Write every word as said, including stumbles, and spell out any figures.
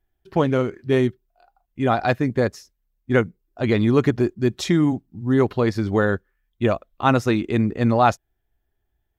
point though, Dave, you know, I think that's, you know, again, you look at the, the two real places where, you know, honestly, in, in the last